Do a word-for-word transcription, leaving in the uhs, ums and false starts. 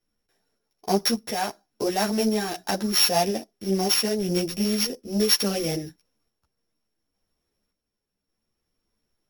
En tout cas, au l'Arménien Abou Sal y mentionne une église nestorienne.